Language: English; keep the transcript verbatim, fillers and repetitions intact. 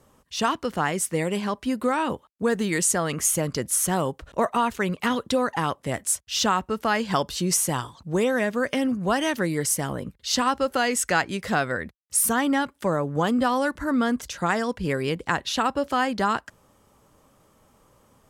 Shopify's there to help you grow. Whether you're selling scented soap or offering outdoor outfits, Shopify helps you sell. Wherever and whatever you're selling, Shopify's got you covered. Sign up for a one dollar per month trial period at shopify dot com.